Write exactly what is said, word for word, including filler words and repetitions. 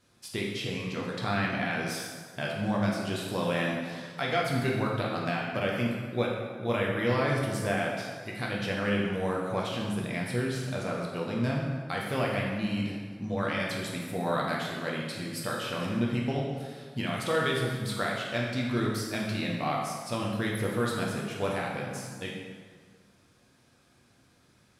state change over time as as more messages flow in. I got some good work done on that, but I think what, what I realized was that it kind of generated more questions than answers as I was building them. I feel like I need more answers before I'm actually ready to start showing them to people. You know, I started basically from scratch, empty groups, empty inbox. Someone creates their first message, what happens? They